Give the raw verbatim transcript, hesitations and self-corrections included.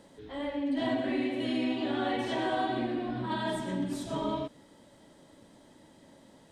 And everything I tell you has been spoken.